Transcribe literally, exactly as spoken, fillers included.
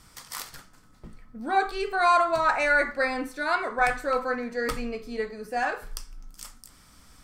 Rookie for Ottawa, Eric Brandstrom. Retro for New Jersey, Nikita Gusev.